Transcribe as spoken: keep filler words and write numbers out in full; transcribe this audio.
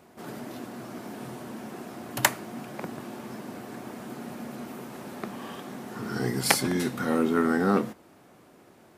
You can see it powers everything up.